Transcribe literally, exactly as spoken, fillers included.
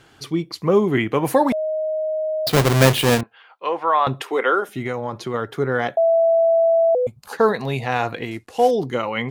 this week's movie. But before we, I just wanted to mention over on Twitter, if you go onto our Twitter at, we currently have a poll going